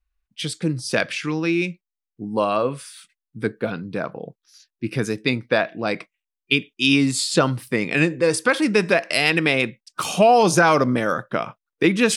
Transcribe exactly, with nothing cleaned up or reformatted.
just conceptually love the Gun Devil, because I think that like it is something, and it, especially that the anime calls out America. They just